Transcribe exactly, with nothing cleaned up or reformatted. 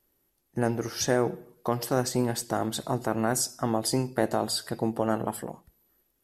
L'androceu consta de cinc estams alternats amb els cinc pètals que componen la flor.